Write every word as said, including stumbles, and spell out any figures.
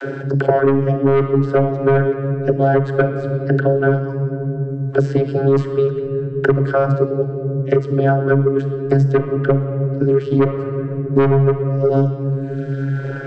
The party and made themselves known at my expense until now. But seeking you speak to the constable, its male members instantly took to their heels, leaving them alone.